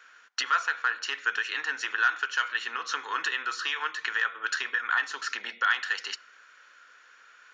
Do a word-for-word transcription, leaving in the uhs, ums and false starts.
Die Wasserqualität wird durch intensive landwirtschaftliche Nutzung und Industrie- und Gewerbebetriebe im Einzugsgebiet beeinträchtigt.